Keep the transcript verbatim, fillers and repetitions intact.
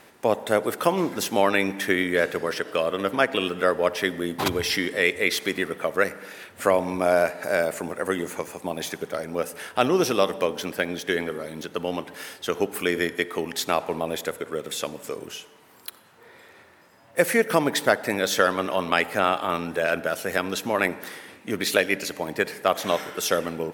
But uh, we've come this morning to uh, to worship God, and if Michael and Linda are watching, we, we wish you a, a speedy recovery from uh, uh, from whatever you have managed to go down with. I know there's a lot of bugs and things doing the rounds at the moment, so hopefully the, the cold snap will manage to get rid of some of those. If you had come expecting a sermon on Micah and, uh, and Bethlehem this morning, you'll be slightly disappointed. That's not what the sermon will,